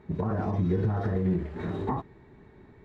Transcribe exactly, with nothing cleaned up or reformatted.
Para Abhyudha Academy.